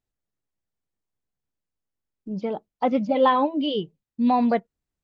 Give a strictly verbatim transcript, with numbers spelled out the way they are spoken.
जला अच्छा, जलाऊंगी मोमबत्ती।